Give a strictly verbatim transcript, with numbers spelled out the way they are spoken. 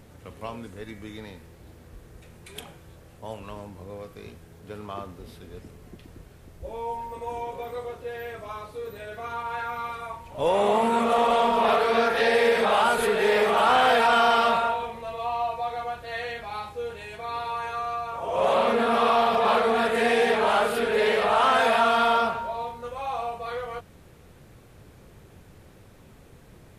So from the very beginning, Om Namo Bhagavate Janmadasya Om Namo Bhagavate Vasudevaya Om Namo Bhagavate Vasudevaya Om Namo Bhagavate Vasudevaya Om Namo Bhagavate Vasudevaya Om Namo Bhagavate